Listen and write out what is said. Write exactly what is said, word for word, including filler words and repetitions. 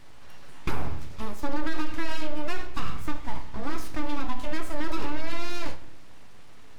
その場で会員になって即お申し込みができますので